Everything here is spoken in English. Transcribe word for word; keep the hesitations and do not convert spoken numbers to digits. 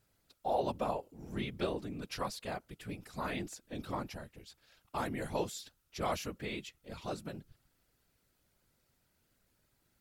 It's all about rebuilding the trust gap between clients and contractors. I'm your host, Joshua Page, a husband,